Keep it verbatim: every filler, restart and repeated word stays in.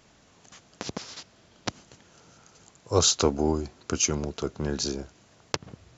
а с тобой почему так нельзя